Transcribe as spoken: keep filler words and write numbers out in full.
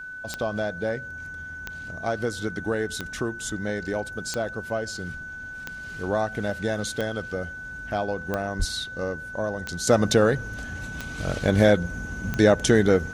On that day, uh, I visited the graves of troops who made the ultimate sacrifice in Iraq and Afghanistan at the hallowed grounds of Arlington Cemetery, uh, and had the opportunity to